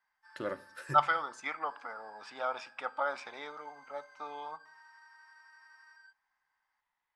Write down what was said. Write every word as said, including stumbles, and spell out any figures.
Claro. Está feo decirlo, pero sí, ahora sí que apaga el cerebro un rato.